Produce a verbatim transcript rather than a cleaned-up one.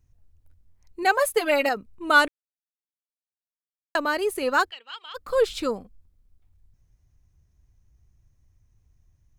નમસ્તે મેડમ, મારું તમારી સેવા કરવામાં ખુશ છું.